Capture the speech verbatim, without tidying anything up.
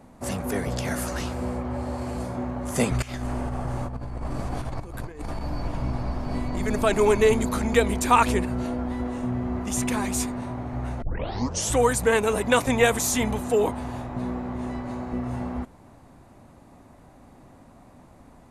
Think very carefully. Think. Look, man. Even if I knew a name, you couldn't get me talking. These guys... stories, man, they're like nothing you ever seen before.